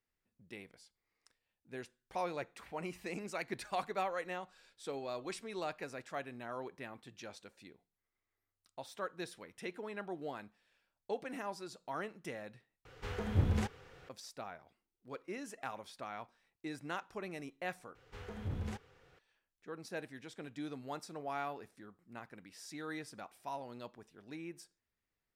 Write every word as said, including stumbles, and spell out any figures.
Davis. There's probably like twenty things I could talk about right now, so uh, wish me luck as I try to narrow it down to just a few. I'll start this way. Takeaway number one, open houses aren't dead of style. What is out of style is not putting any effort. Jordan said if you're just going to do them once in a while, if you're not going to be serious about following up with your leads,